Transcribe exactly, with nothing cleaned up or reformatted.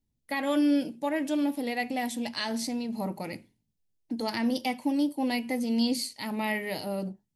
কারণ পরের জন্য ফেলে রাখলে আসলে আলসেমি ভর করে। তো আমি এখনই কোনো একটা জিনিস আমার